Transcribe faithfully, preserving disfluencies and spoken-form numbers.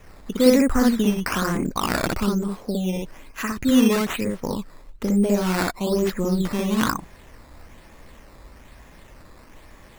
The greater part of mankind are, upon the whole, happy and more cheerful than they are always willing to allow.